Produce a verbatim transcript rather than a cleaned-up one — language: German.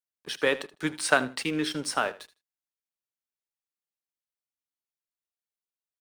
spätbyzantinischen Zeit.